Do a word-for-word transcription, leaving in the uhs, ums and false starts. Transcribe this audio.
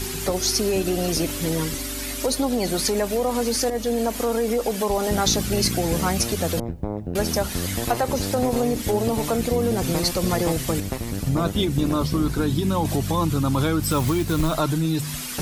вздовж всієї лінії зіткнення. Основні зусилля ворога зосереджені на прориві оборони наших військ у Луганській та Донецькій областях, а також встановленні повного контролю над містом Маріуполь. На півдні нашої країни окупанти намагаються вийти на адміністрацію